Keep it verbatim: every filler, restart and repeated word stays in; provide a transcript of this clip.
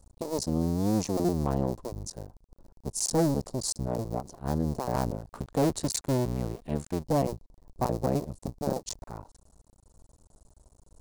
It was an unusually mild winter, with so little snow that Anne and Diana could go to school nearly every day by way of the birch path.